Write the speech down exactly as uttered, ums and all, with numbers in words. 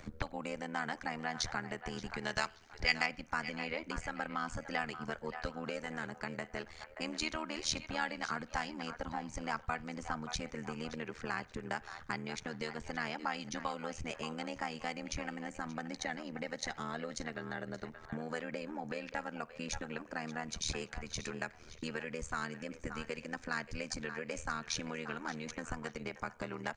ഒത്തുകൂടിയതെന്നാണ് crime branch കണ്ടെത്തിയിരിക്കുന്നത്. രണ്ടായിരത്തി പതിനേഴ് ഡിസംബർ മാസത്തിലാണ് ഇവർ ഒത്തുകൂടിയതെന്നാണ് കണ്ടെത്തൽ. എം ജി റോഡിൽ ഷിപ്പ്യാർഡിന് അടുത്തായി മേത്തർ ഹോംസിന്റെ അപ്പാർട്ട്മെന്റ് സമുച്ചയത്തിൽ ദിലീപിന് ഒരു ഫ്ളാറ്റ് ഉണ്ട്. അന്വേഷണ ഉദ്യോഗസ്ഥനായ ബൈജു പൗലോസിനെ എങ്ങനെ കൈകാര്യം ചെയ്യണമെന്ന് സംബന്ധിച്ചാണ് ഇവിടെ വെച്ച് ആലോചനകൾ നടന്നതും. മൂവരുടെയും മൊബൈൽ ടവർ ലൊക്കേഷനുകളും ക്രൈംബ്രാഞ്ച് ശേഖരിച്ചിട്ടുണ്ട്. ഇവരുടെ സാന്നിധ്യം സ്ഥിരീകരിക്കുന്ന ഫ്ളാറ്റിലെ ചിലരുടെ സാക്ഷിമൊഴികളും അന്വേഷണ സംഘത്തിന്റെ പക്കലുണ്ട്.